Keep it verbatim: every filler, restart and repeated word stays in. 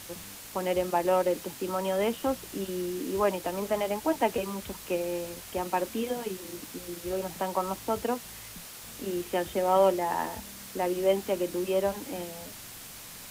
poner en valor el testimonio de ellos y, y bueno, y también tener en cuenta que hay muchos que, que han partido y, y hoy no están con nosotros y se han llevado la, la vivencia que tuvieron eh,